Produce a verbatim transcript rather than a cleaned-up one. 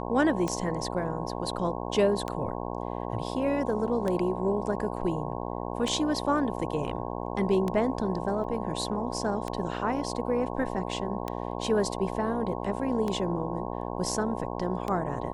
One of these tennis grounds was called Joe's Court, and here the little lady ruled like a queen, for she was fond of the game, and being bent on developing her small self to the highest degree of perfection, she was to be found at every leisure moment with some victim hard at it.